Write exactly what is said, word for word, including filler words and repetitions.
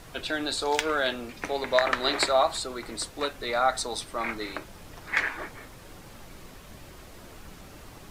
I'm going to turn this over and pull the bottom links off so we can split the axles from the